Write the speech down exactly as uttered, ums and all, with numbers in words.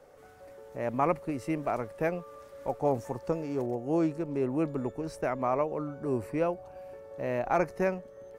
malabka isiin ba aragteen oo koonfurtan iyo waqooyiga meel walba lagu isticmaalo oo dhoofiyo aragteen